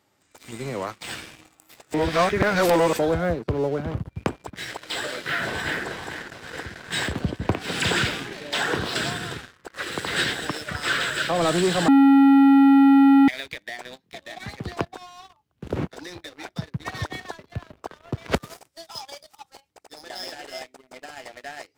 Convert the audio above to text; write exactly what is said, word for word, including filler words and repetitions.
มีได้ไงวะวงเขาที่นี่ให้วอลโลโลไว้ให้วอลโลไว้ให้เข้ามาแล้วพี่เข้ามาแดงเร็วเก็บแดงเร็วเก็บแดงเก็บแดงนึ่งเดี๋ยววิ่งไปเดี๋ยววิ่งไปยังไม่ได้ยังไม่ได้ยังไม่ได้